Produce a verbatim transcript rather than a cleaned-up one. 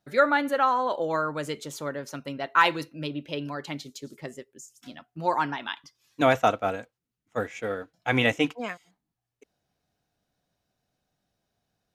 of your minds at all? Or was it just sort of something that I was maybe paying more attention to because it was, you know, more on my mind? No, I thought about it for sure. I mean, I think Yeah.